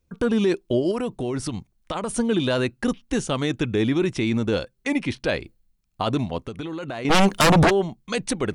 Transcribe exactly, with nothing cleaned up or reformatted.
ഹോട്ടലിലെ ഓരോ കോഴ്സും തടസ്സങ്ങളില്ലാതെ കൃത്യസമയത്ത് ഡെലിവറി ചെയ്യുന്നത് എനിക്കിഷ്ടായി. അത് മൊത്തത്തിലുള്ള ഡൈനിംഗ് അനുഭവം മെച്ചപ്പെടുത്തി.